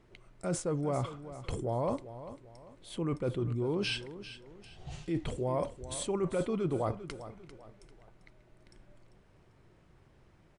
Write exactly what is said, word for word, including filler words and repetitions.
à savoir trois sur le plateau de gauche et trois sur le plateau de droite.